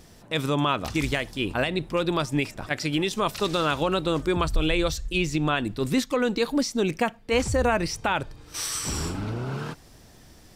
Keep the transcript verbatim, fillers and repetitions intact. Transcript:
εβδομάδα. Κυριακή. Αλλά είναι η πρώτη μας νύχτα. Θα ξεκινήσουμε αυτόν τον αγώνα, τον οποίο μας τον λέει ως easy money. Το δύσκολο είναι ότι έχουμε συνολικά τέσσερα restart.